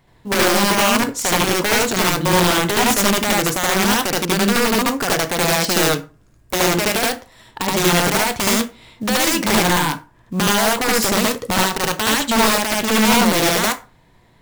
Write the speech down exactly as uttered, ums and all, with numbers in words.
वडापाव सर्वोत्कृष्ट मध्यम संख्या विस्तारमा प्रतिबंधोનું કડક કર્યા છે. તે અંતર્ગત આજે મધરાતથી દરેક ઘરના બાળકો સહિત માત્ર પાંચ મુલાકાતીઓને મર્યાદા